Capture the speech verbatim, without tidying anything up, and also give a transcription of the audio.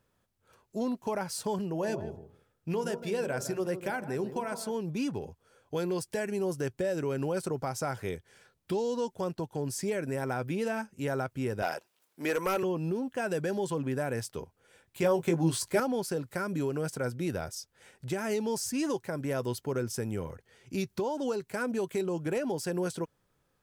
Un corazón nuevo, no de piedra, sino de carne, un corazón vivo. O en los términos de Pedro en nuestro pasaje, todo cuanto concierne a la vida y a la piedad. Mi hermano, nunca debemos olvidar esto, que aunque buscamos el cambio en nuestras vidas, ya hemos sido cambiados por el Señor, y todo el cambio que logremos en nuestro